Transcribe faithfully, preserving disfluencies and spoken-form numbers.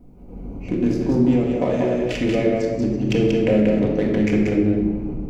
She is School Me on Fire. She writes with the children and protecting the children.